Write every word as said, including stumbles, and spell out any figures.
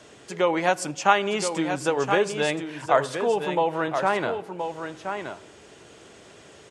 ago, we had some Chinese students that were visiting our school from over in China.